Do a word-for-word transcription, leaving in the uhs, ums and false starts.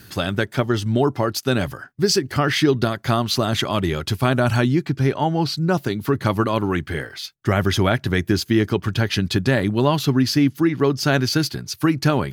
plan that covers more parts than ever. Visit carshield.com slash audio to find out how you could pay almost nothing for covered auto repairs. Drivers who activate this vehicle protection today will also receive free roadside assistance, free towing,